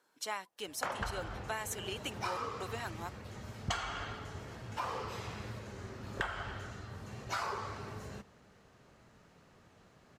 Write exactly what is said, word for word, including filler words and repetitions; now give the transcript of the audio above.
tra, kiểm soát thị trường và xử lý tình huống đối với hàng hóa.